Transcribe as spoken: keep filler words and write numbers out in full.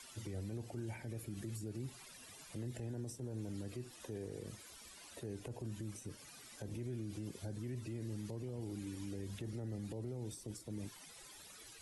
بيعملوا كل حاجة في البيتزا دي. ان انت هنا مثلا لما جيت تاكل بيتزا هتجيب الدقيق هتجيب الدقيق من بره والجبنة من بره والصلصة من